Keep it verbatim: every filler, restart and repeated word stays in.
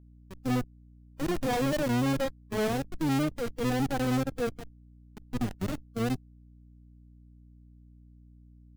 Driver എന്നോട് ഞാൻ പറയുന്നത് കേട്ടു.